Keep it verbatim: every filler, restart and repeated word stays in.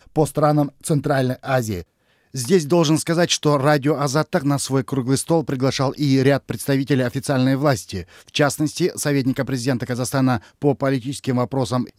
по странам Центральной Азии. Здесь должен сказать, что радио «Азаттык» на свой круглый стол приглашал и ряд представителей официальной власти, в частности, советника президента Казахстана по политическим вопросам